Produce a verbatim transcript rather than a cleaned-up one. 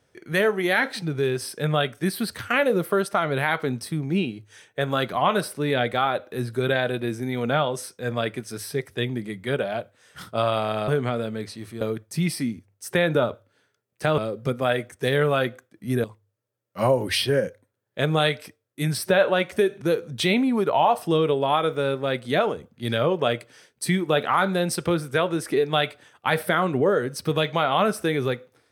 their reaction to this, and like this was kind of the first time it happened to me, and like honestly I got as good at it as anyone else, and like it's a sick thing to get good at. Uh tell him how that makes you feel. So, T C, stand up, tell uh, but like they're like, you know, oh shit, and like instead like the, the Jamie would offload a lot of the like yelling, you know, like to like I'm then supposed to tell this kid, and like I found words, but like my honest thing is like